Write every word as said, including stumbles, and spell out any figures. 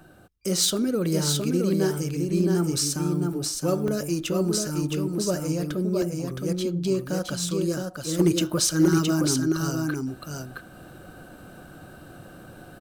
Essomero lyange lirina ebibiina musanvu wabula ekyomusanvu enkuba eyatonnya yakiggyeeko akasolya era ne kikosa n'abaana mukaaga.